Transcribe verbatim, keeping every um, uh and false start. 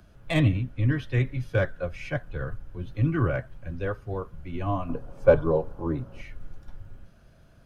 Any interstate effect of Schechter was indirect and therefore beyond federal reach.